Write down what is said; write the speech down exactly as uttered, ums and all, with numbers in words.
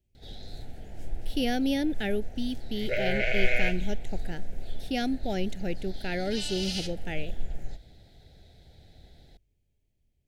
খিয়ামিয়ান আৰু P P N এই কান্ধত থকা খিয়াম পইণ্ট হয়তো কাঁড়ৰ জোং হ'ব পাৰে।